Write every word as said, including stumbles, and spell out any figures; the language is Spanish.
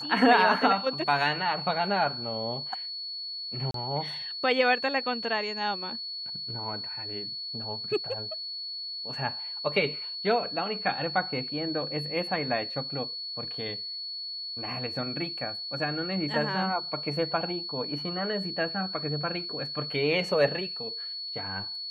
llevarte la contra- Para ganar, para ganar, no. No, para llevarte la contraria nada más. no, dale, no, brutal. O sea, ok, yo la única arepa que defiendo es esa y la de choclo, porque, dale, son ricas. O sea, no necesitas Ajá. nada para que sepa rico. Y si no necesitas nada para que sepa rico, es porque eso es rico. Ya.